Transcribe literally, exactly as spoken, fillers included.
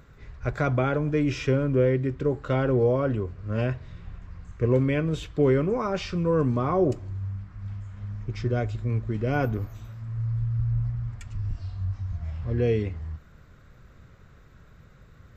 acabaram deixando aí de trocar o óleo, né? Pelo menos, pô, eu não acho normal. Vou tirar aqui com cuidado. Olha aí.